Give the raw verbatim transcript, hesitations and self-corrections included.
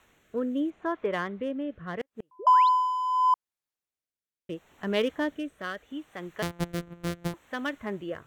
उन्नीस सौ तिरानवे में भारत ने अमेरिका के साथ ही संकल्प समर्थन दिया।